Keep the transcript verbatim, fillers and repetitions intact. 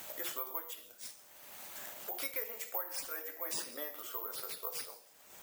e suas rotinas. O que, que a gente pode extrair de conhecimento sobre essa situação?